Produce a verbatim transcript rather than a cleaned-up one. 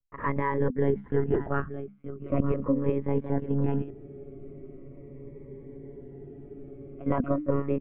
Ada lớp lây siêu hiệu quả, trải nghiệm công nghệ dạy cho sinh nhanh là cơ sở để